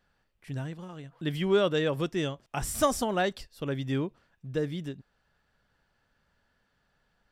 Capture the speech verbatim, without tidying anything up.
tu n'arriveras à rien. Les viewers d'ailleurs, votez hein, à cinq cents likes sur la vidéo. David...